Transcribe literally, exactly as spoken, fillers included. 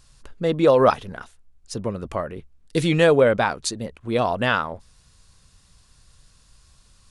may be all right enough," said one of the party, "if you know whereabouts in it we are now."